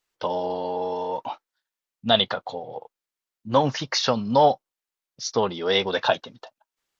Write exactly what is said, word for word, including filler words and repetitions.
と、何かこう、ノンフィクションのストーリーを英語で書いてみたい